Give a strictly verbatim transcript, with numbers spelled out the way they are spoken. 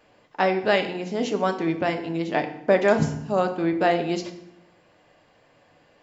I reply in English then she want to reply in English right pressure her to reply in English